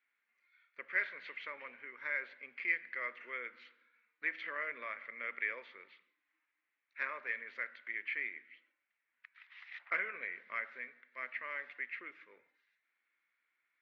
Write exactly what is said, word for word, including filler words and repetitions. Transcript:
The presence of someone who has, in Kierkegaard's words, lived her own life and nobody else's. How then is that to be achieved? Only, I think, by trying to be truthful.